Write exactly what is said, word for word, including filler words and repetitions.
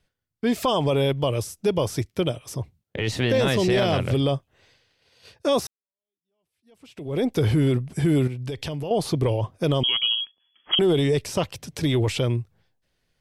Fy fan vad det bara, det bara sitter där alltså. Är det svin? Det är en sån jävla... Alltså, jag förstår inte hur, hur det kan vara så bra. En annan... Nu är det ju exakt tre år sedan